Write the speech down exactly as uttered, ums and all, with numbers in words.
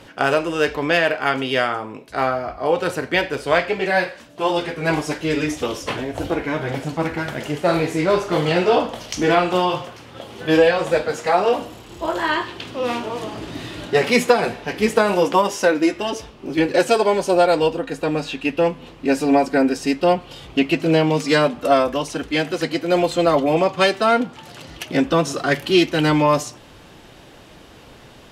uh, dándole de comer a mi um, a, a otra serpiente. So hay que mirar todo lo que tenemos aquí listos. Vénganse para acá, vénganse para acá. Aquí están mis hijos comiendo, mirando videos de pescado. Hola. Hola. Y aquí están, aquí están los dos cerditos. Este lo vamos a dar al otro que está más chiquito y este es más grandecito. Y aquí tenemos ya uh, dos serpientes. Aquí tenemos una Woma Python. Y entonces aquí tenemos